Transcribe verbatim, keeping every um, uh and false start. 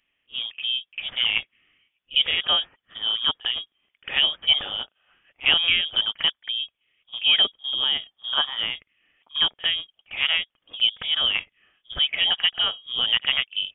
以及一些一些段是小队，还有这个还有些那个跟你一的部位算是小队原来也知道诶，所以觉得刚刚我想看看你